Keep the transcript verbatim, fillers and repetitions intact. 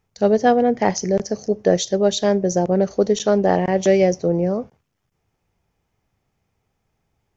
تا بتوانند تحصیلات خوب داشته باشند به زبان خودشان در هر جایی از دنیا؟